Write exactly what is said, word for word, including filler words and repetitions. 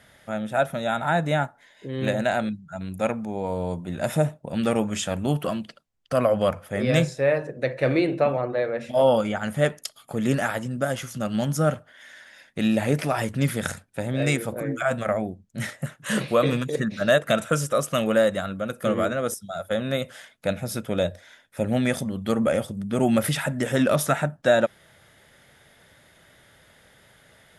مش عارف يعني، عادي يعني. امم. لقيناه قام قام ضربه بالقفا، وقام ضربه بالشلوط، وقام طلعوا بره، يا فاهمني؟ ساتر، ده الكمين طبعا ده يا باشا. اه يعني فاهم. كلنا قاعدين بقى شفنا المنظر، اللي هيطلع هيتنفخ، فاهمني؟ ايوه فكله ايوه. قاعد مرعوب. وقام ماشي. البنات كانت حصة أصلا ولاد، يعني البنات كانوا بعدنا، امم. بس ما فاهمني، كان حصة ولاد. فالمهم ياخد بالدور بقى، ياخد بالدور، وما فيش حد يحل أصلا، حتى